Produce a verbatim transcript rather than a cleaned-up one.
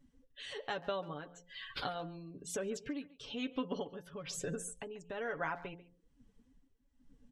at Belmont. Um, so he's pretty capable with horses, and he's better at rapping.